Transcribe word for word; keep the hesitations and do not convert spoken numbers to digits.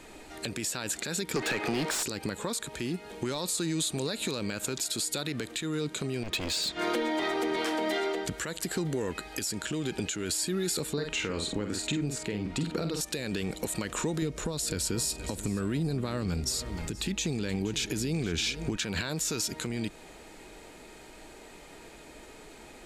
And besides classical techniques like microscopy, we also use molecular methods to study bacterial communities. The practical work is included into a series of lectures where the students gain deep understanding of microbial processes of the marine environments. The teaching language is English, which enhances communication.